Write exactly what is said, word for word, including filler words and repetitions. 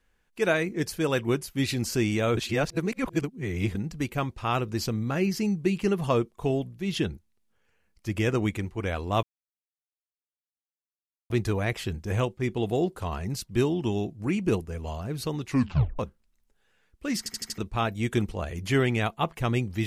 G'day, it's Phil Edwards, Vision C E O, here to make it to become part of this amazing beacon of hope called Vision. Together we can put our love into action to help people of all kinds build or rebuild their lives on the truth of God. Please consider the part you can play during our upcoming Vision